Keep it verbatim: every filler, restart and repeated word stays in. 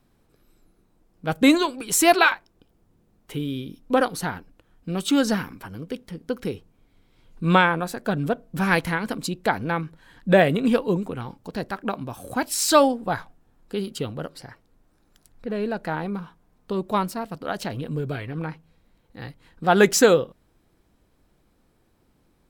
và tín dụng bị siết lại thì bất động sản nó chưa giảm phản ứng tích tức thì, mà nó sẽ cần mất vài tháng thậm chí cả năm để những hiệu ứng của nó có thể tác động và khoét sâu vào cái thị trường bất động sản. Cái đấy là cái mà tôi quan sát và tôi đã trải nghiệm mười bảy năm nay. Đấy. Và lịch sử